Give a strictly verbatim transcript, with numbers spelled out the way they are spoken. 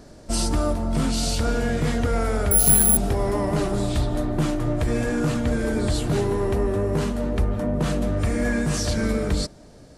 It's not the same as it was in this world. It's just